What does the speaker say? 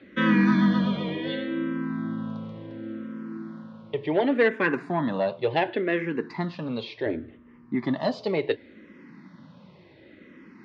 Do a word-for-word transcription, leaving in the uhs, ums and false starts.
If you want to verify the formula, you'll have to measure the tension in the string. You can estimate the